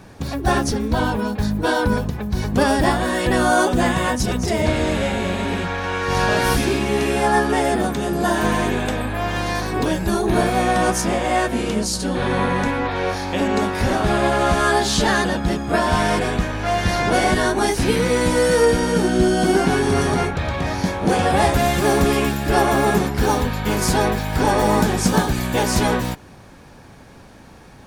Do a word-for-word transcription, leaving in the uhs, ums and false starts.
About tomorrow, tomorrow, but I know that today I feel a little bit lighter when the world's heaviest storm and the colors shine a bit brighter when I'm with you. Wherever we go, the cold is so cold and slow, yes, so